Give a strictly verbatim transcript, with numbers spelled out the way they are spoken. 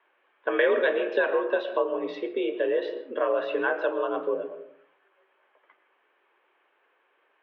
També organitza rutes pel municipi i tallers relacionats amb la natura.